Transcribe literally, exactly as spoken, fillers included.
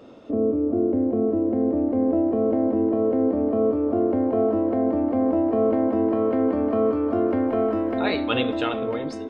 Hi, my name is Jonathan Williamson.